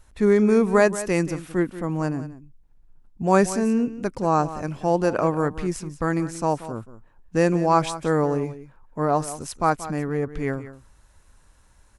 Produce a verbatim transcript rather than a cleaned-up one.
To remove red stains of fruit from linen. Moisten the cloth and hold it over a piece of burning sulfur, then wash thoroughly, or else the spots may reappear.